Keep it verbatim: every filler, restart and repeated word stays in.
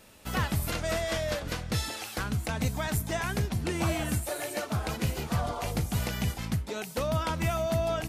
Answer the question, please. You don't have your own.